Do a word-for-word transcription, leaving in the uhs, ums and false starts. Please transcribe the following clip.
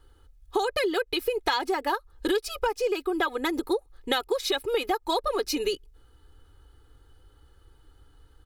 హోటల్లో టిఫిన్ తాజాగా, రుచీపచీ లేకుండా ఉన్నందుకు నాకు షెఫ్ మీద కోపమొచ్చింది.